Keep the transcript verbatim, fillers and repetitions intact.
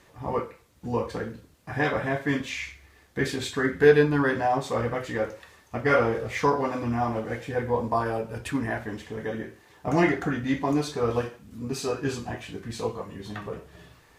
how it looks. I, I have a half inch, basically a straight bit in there right now, so I've actually got, I've got a, a short one in there now, and I've actually had to go out and buy a, a two and a half inch because I got to get, I want to get pretty deep on this because I like, this uh, isn't actually the piece of oak I'm using, but